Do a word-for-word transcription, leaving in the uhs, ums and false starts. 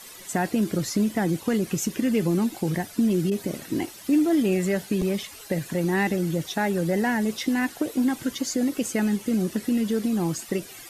piazzate in prossimità di quelle che si credevano ancora nevi eterne. In Vallese, a Fies, per frenare il ghiacciaio dell'Aletsch, nacque una processione che si è mantenuta fino ai giorni nostri,